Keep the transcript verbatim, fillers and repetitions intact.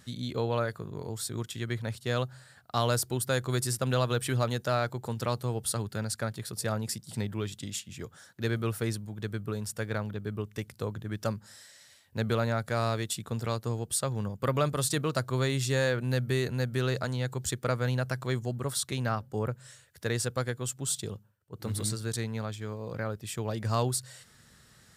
C E O, ale jako si určitě bych nechtěl, ale spousta jako věcí se tam dala vylepšit, hlavně ta jako kontrola toho obsahu, to je dneska na těch sociálních sítích nejdůležitější, že jo. Kde by byl Facebook, kde by byl Instagram, kde by byl TikTok, kde by tam nebyla nějaká větší kontrola toho obsahu, no. Problém prostě byl takovej, že neby, nebyli ani jako připravený na takový obrovský nápor, který se pak jako spustil. Po tom, mm-hmm. co se zveřejnila, že jo, reality show Like House.